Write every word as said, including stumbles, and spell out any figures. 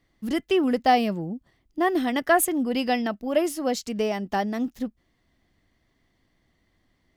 ವೃತ್ತಿ ಉಳಿತಾಯವು ನನ್ ಹಣಕಾಸಿನ್ ಗುರಿಗಳ್ನ ಪೂರೈಸುವಷ್ಟಿದೆ ಅಂತ ನಂಗ್ ತೃಪ್ತಿ.